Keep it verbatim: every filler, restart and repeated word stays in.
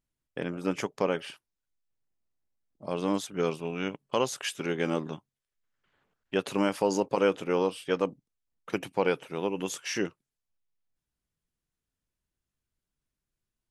Elimizden çok para geçiyor. Arıza nasıl bir arıza oluyor? Para sıkıştırıyor genelde. Yatırmaya fazla para yatırıyorlar ya da kötü para yatırıyorlar. O da sıkışıyor.